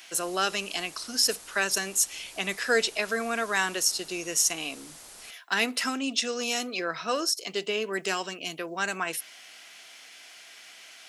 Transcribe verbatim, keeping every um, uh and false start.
as a loving and inclusive presence and encourage everyone around us to do the same. I'm Toni Julian, your host, and today we're delving into one of my